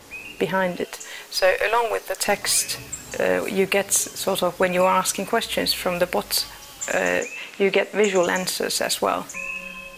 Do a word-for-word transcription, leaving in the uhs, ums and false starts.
behind it. So along with the text, uh, you get sort of, when you're asking questions from the bot, uh, you get visual answers as well.